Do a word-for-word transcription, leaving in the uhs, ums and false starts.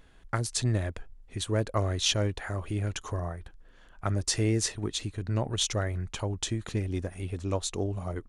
As to Neb, his red eyes showed how he had cried, and the tears which he could not restrain told too clearly that he had lost all hope.